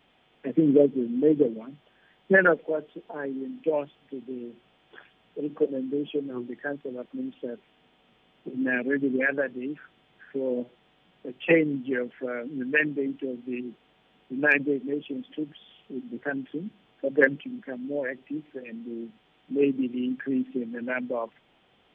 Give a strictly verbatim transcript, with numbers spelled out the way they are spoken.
I think that's a major one. Then, of course, I endorsed the recommendation of the Council of Ministers in uh, already the other day for a change of uh, the mandate of the United Nations troops in the country, for them to become more active, and uh, maybe the increase in the number of